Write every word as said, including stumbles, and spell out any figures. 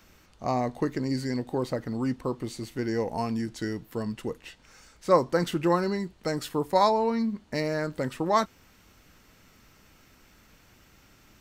uh, quick and easy. And of course, I can repurpose this video on YouTube from Twitch. So thanks for joining me. Thanks for following, and thanks for watching.